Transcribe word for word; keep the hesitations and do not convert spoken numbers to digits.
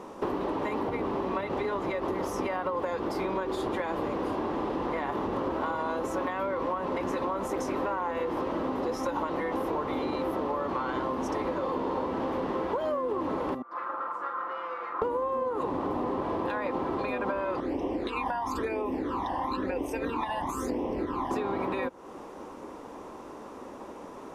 I think we might be able to get through Seattle without too much traffic. Yeah. Uh, so now we're at one, exit one sixty-five, just one hundred forty-four miles to go. Woo! Woo! Alright, we got about eighty miles to go, about seventy minutes. Let's see what we can do.